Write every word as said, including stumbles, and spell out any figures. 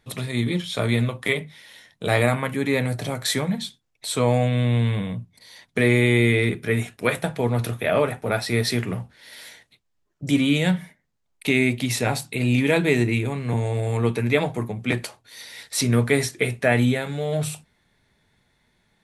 nosotros de vivir, sabiendo que la gran mayoría de nuestras acciones son pre- predispuestas por nuestros creadores, por así decirlo. Diría que quizás el libre albedrío no lo tendríamos por completo, sino que es- estaríamos